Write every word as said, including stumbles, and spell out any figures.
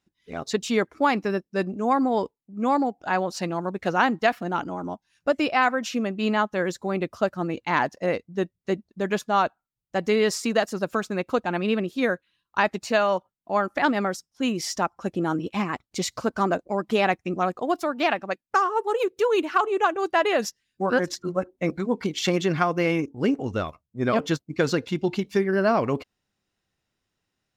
You know, so to your point, the, the normal, normal, I won't say normal because I'm definitely not normal, but the average human being out there is going to click on the ads. It, the, the, they're just not, that they just see that as the first thing they click on. I mean, even here, I have to tell our family members, please stop clicking on the ad. Just click on the organic thing. We're like, oh, what's organic? I'm like, oh, what are you doing? How do you not know what that is? Or it's, and Google keeps changing how they label them, you know, yep. just because like people keep figuring it out. Okay.